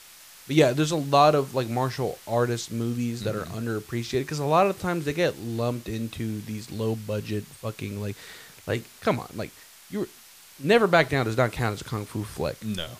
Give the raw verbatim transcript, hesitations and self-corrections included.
But yeah, there's a lot of like martial artist movies that mm-hmm. are underappreciated because a lot of times they get lumped into these low budget fucking like, like come on, like you never Back Down does not count as a kung fu flick. No,